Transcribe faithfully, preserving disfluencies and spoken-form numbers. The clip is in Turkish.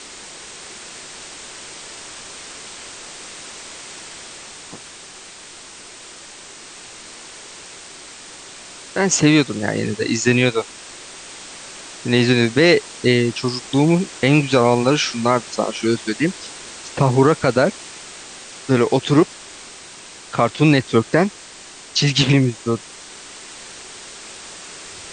Ben seviyordum ya, yine de izleniyordu. Yine izleniyordu ve e, çocukluğumun en güzel anları şunlardı, sana şöyle söyleyeyim. Sahura kadar böyle oturup Cartoon Network'ten çizgi film izliyordum.